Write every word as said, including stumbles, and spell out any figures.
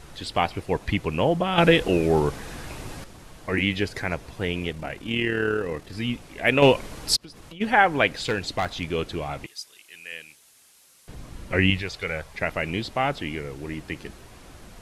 to spots before people know about it, or are you just kind of playing it by ear? Or because I know you have like certain spots you go to, obviously, and then are you just gonna try to find new spots, or are you gonna? What are you thinking?